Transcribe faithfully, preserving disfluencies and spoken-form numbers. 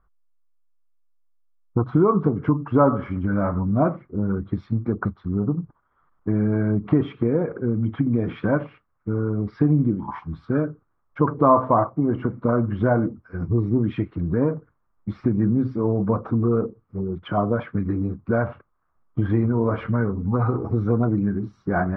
Katılıyorum tabii. Çok güzel düşünceler bunlar. Ee, kesinlikle katılıyorum. Ee, keşke e, bütün gençler e, senin gibi düşünse çok daha farklı ve çok daha güzel, e, hızlı bir şekilde istediğimiz o batılı e, çağdaş medeniyetler düzeyine ulaşma yolunda hızlanabiliriz. Yani